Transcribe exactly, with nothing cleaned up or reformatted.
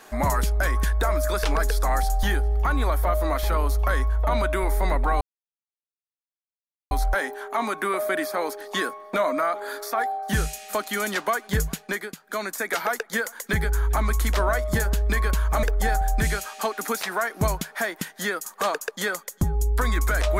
Mars, ayy, diamonds glisten like the stars. Yeah, I need like five for my shows. Ayy, I'ma do it for my bros. Ayy, I'ma do it for these hoes. Yeah, no I'm not. Psych, yeah, fuck you and your bike. Yeah, nigga, gonna take a hike. Yeah, nigga, I'ma keep it right. Yeah, nigga, I'm yeah, nigga, hold the pussy right. Whoa, hey, yeah, uh, yeah, bring it back.